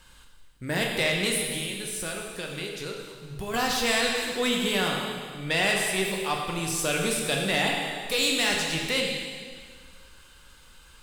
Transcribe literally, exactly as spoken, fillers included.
में टेनिस गेंद सर्व करने च बड़ा शैल होई गेआ आं। में सिर्फ अपनी सर्विस कन्नै केईं मैच जित्ते न।